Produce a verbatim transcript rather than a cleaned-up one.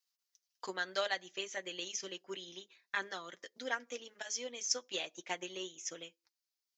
Comandò la difesa delle isole Kurili a nord durante l'invasione sovietica delle isole.